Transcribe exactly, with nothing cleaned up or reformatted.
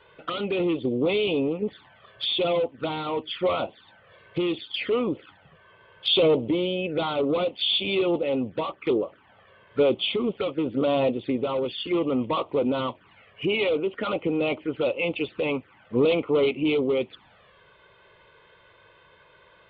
Under his wings shalt thou trust. His truth shall be thy what? Shield and buckler. The truth of his majesty, thou a shield and buckler. Now, here, this kind of connects. It's an interesting link right here with